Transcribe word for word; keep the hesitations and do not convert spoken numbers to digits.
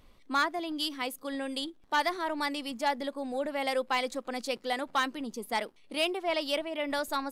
మాదలింగి high school నుండి పదహారు మంది విద్యార్థులకు మూడు వేల రూపాయల చొప్పున చెక్లను పంపిణీ చేశారు. రెండు వేల ఇరవై రెండో సంవత్సరం